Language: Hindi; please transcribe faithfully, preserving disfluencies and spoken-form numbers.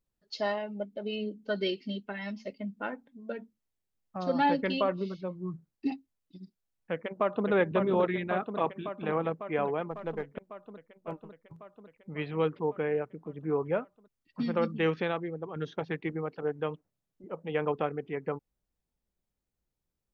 अच्छा है, बट अभी तो देख नहीं पाए हम सेकंड पार्ट, बट हाँ, सुना है सेकंड कि पार्ट भी मतलब सेकंड पार्ट तो मतलब एकदम ही और ही ना आप लेवल अप किया हुआ है, मतलब एकदम विजुअल्स हो गए या फिर कुछ भी हो गया। उसमें तो देवसेना भी मतलब अनुष्का शेट्टी भी मतलब एकदम अपने यंग अवतार में थी एकदम।